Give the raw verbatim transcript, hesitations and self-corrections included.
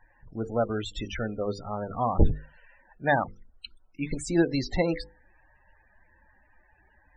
with levers to turn those on and off. Now, you can see that these tanks